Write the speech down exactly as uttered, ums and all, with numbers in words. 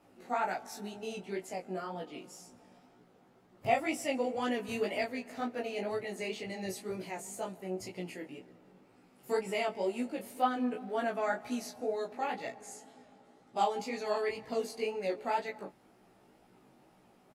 products. We need your technologies. Every single one of you and every company and organization in this room has something to contribute. For example, you could fund one of our Peace Corps projects. Volunteers are already posting their project